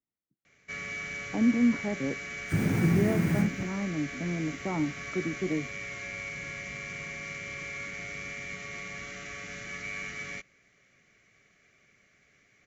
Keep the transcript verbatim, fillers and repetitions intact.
Ending credits. The year twenty-nine and singing the song, Goody Goody.